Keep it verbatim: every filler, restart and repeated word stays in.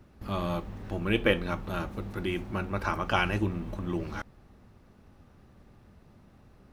เอ่อผมไม่ได้เป็นครับอ่าพอดีมันมาถามอาการให้คุณคุณลุงครับ